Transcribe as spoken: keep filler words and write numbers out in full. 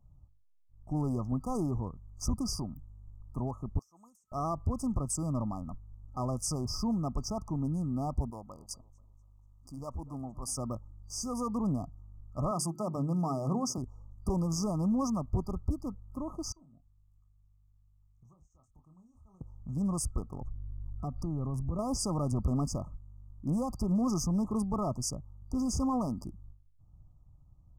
Коли я вмикаю його, чути шум. Трохи пошумить, а потім працює нормально. Але цей шум на початку мені не подобається. Я подумав про себе, що за дурня? Раз у тебе немає грошей, то невже не можна потерпіти трохи шуму? Весь час, поки ми їхали, він розпитував. А ти розбираєшся в радіоприймачах? Як ти можеш у них розбиратися? Ти ж ще маленький.